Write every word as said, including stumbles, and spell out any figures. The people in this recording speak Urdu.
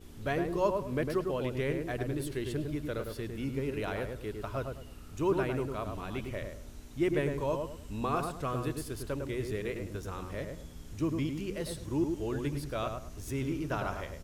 بینکاک میٹروپولیٹن ایڈمنسٹریشن کی طرف سے دی گئی رعایت کے تحت جو لائنوں کا مالک ہے، یہ بینکاک ماس ٹرانزٹ سسٹم کے زیر انتظام ہے، جو B T S group holdings کا ذیلی ادارہ ہے۔